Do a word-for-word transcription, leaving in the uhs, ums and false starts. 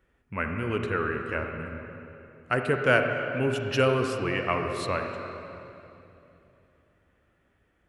My military academy. I kept that most jealously out of sight.